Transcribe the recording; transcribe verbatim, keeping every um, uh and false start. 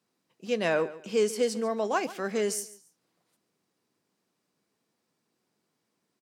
you know, his his normal life or his